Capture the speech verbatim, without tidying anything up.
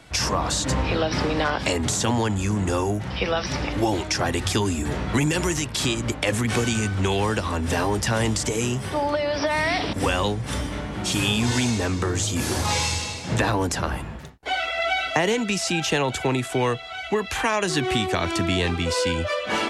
trust. He loves me not. And someone you know he loves me won't try to kill you. Remember the kid everybody ignored on Valentine's Day? Loser. Well, he remembers you. Valentine. At N B C Channel twenty-four, we're proud as a peacock to be N B C.